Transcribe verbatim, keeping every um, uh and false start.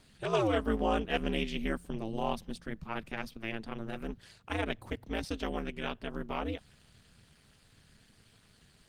Hello everyone, Evan Agee here from the Lost Mystery Podcast with Anton and Evan. I had a quick message I wanted to get out to everybody.